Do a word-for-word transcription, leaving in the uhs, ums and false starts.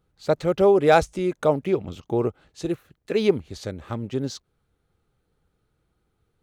ستَہٲٹھو ریاستی کاونٹیو منٛزٕ کوٚر صرف ترٛیٚیِم حصن ہم جنس